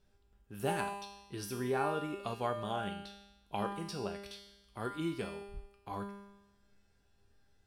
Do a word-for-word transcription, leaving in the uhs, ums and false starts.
That is the reality of our mind, our intellect, our ego, our